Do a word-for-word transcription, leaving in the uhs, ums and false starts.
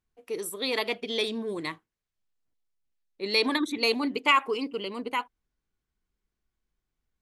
صغيرة قد الليمونة. الليمونة مش الليمون بتاعكم انتوا، الليمون بتاعكم